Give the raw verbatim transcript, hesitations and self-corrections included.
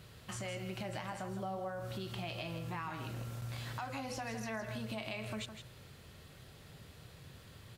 acid because it has a lower P K A value. Okay, so is there a P K A for